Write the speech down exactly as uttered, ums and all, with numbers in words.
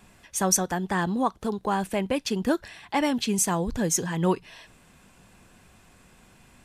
sáu sáu tám tám hoặc thông qua fanpage chính thức ép em chín sáu Thời sự Hà Nội.